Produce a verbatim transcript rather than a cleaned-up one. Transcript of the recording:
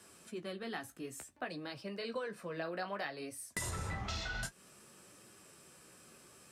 Fidel Velázquez. Para Imagen del Golfo, Laura Morales.